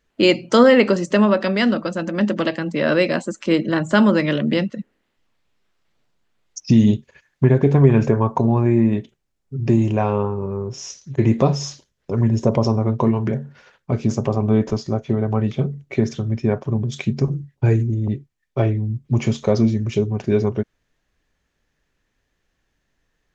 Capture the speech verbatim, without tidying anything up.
Eh, todo el ecosistema va cambiando constantemente por la cantidad de gases que lanzamos en el ambiente. Sí, mira que también el tema como de, de las gripas también está pasando acá en Colombia. Aquí está pasando ahorita la fiebre amarilla, que es transmitida por un mosquito. Hay, hay muchos casos y muchas muertes ya se han